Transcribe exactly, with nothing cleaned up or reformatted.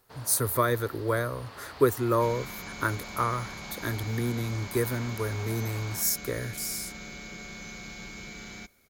Survive it well, with love and art and meaning given where meaning's scarce.